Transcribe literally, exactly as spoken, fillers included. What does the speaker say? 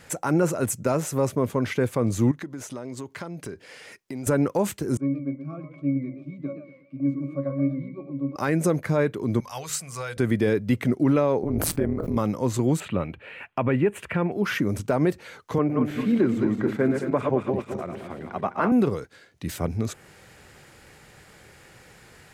Anders als das, was man von Stefan Sulke bislang so kannte. In seinen oft sentimental klingenden Liedern ging es um vergangene Liebe und um Einsamkeit und um Außenseiter wie der dicken Ulla und dem Mann aus Russland. Aber jetzt kam Uschi und damit konnten nun viele Sulke-Fans überhaupt nichts anfangen. Aber andere, die fanden es